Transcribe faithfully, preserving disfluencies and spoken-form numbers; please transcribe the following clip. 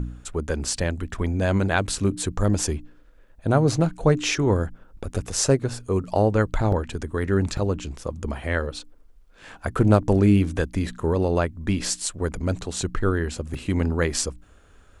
would then stand between them and absolute supremacy, and I was not quite sure but that the Sagas owed all their power to the greater intelligence of the Mahars. I could not believe that these gorilla-like beasts were the mental superiors of the human race of